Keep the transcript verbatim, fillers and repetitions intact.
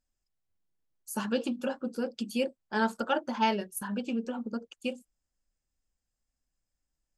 صاحبتي بتروح بطولات كتير، انا افتكرت حالا صاحبتي بتروح بطولات كتير.